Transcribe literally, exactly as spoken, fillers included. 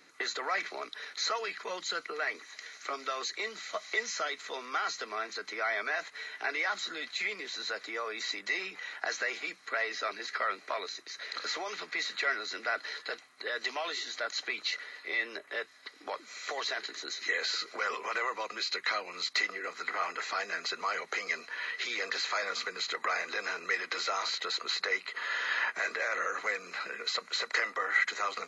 is the right one. So he quotes at length from those inf- insightful masterminds at the I M F and the absolute geniuses at the O E C D as they heap praise on his current policies. It's a wonderful piece of journalism that, that uh, demolishes that speech in, uh, what, four sentences. Yes, well, whatever about Mister Cowan's tenure of the Department of Finance, in my opinion, he and his Finance Minister, Brian Linehan, made a disastrous mistake and error when, uh, September two thousand